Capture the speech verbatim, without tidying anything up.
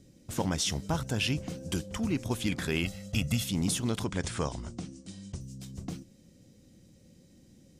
Informations partagées de tous les profils créés et définis sur notre plateforme.